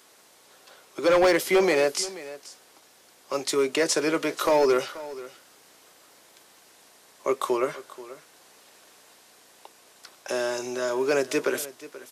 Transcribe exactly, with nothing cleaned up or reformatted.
We're going to wait a few minutes until it gets a little bit colder or cooler. And uh, we're going to dip it.